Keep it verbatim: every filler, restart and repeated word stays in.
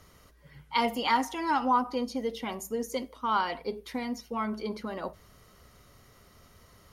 As the astronaut walked into the translucent pod, it transformed into an open.